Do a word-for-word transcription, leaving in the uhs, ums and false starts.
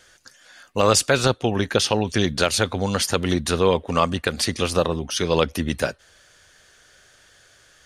La despesa pública sol utilitzar-se com un estabilitzador econòmic en cicles de reducció de l'activitat.